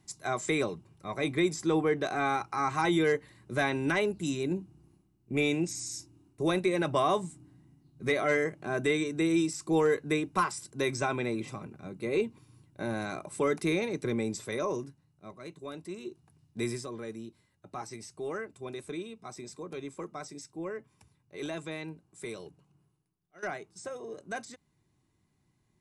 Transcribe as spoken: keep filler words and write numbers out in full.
uh, failed. Okay, grades lower, uh, uh, higher than nineteen means twenty and above. They are uh, they they score they passed the examination. Okay, uh, fourteen it remains failed. Okay, twenty this is already a passing score. twenty-three passing score. twenty-four passing score. eleven failed. All right, so that's just